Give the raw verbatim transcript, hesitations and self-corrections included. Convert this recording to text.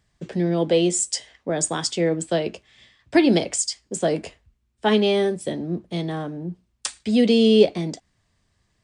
entrepreneurial based, whereas last year it was like pretty mixed. It was like finance and, and um, beauty and